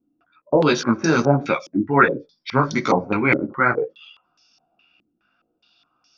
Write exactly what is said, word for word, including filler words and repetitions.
always consider themselves important just because they wear a cravat.